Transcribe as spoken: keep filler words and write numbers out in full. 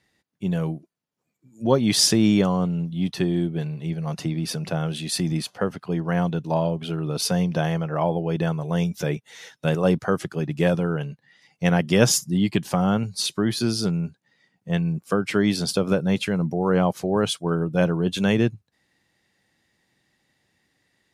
you know, what you see on YouTube and even on T V sometimes, you see these perfectly rounded logs are the same diameter all the way down the length. They they lay perfectly together, and and I guess you could find spruces and and fir trees and stuff of that nature in a boreal forest where that originated.